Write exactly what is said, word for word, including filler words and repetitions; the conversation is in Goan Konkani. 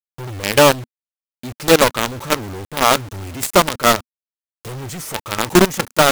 पूण मॅडम, इतल्या लोकांमुखार उलोवपाक भंय दिसता म्हाका. ते म्हजीं फकाणां करूंक शकतात.